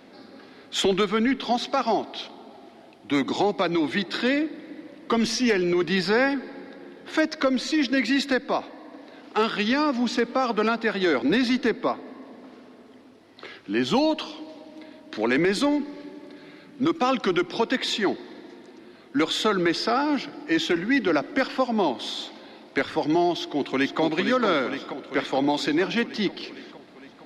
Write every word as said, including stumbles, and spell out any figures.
sont devenues transparentes, de grands panneaux vitrés, comme si elles nous disaient « Faites comme si je n'existais pas, un rien vous sépare de l'intérieur, n'hésitez pas ». Les autres, pour les maisons, ne parlent que de protection. Leur seul message est celui de la performance. Performance contre les cambrioleurs, performance énergétique,